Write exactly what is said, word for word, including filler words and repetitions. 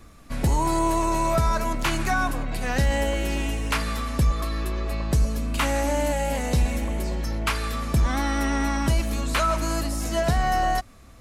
Ooh, I don't think I'm okay. Okay. Mm, it feels so good to say.